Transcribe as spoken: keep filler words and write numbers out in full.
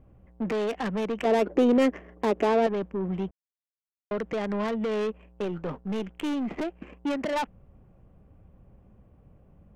de América Latina acaba de publicar el reporte anual de el dos mil quince y entre las